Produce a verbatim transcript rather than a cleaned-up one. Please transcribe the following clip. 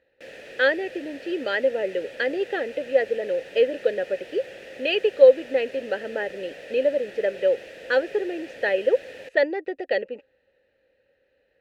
ఆనాటి నుంచి మానవాళ్లు అనేక అంటువ్యాధులను ఎదుర్కొన్నప్పటికీ, నేటి కోవిడ్ నైన్టీన్ మహమ్మారిని నిలువరించడంలో అవసరమైన స్థాయిలో సన్నద్ధత కనిపి